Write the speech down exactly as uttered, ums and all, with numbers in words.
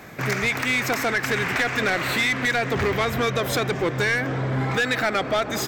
Η νίκη ήσασταν εξαιρετική από την αρχή, πήρα το προβάδισμα, δεν το αφήσατε ποτέ, δεν είχα αναπάτηση.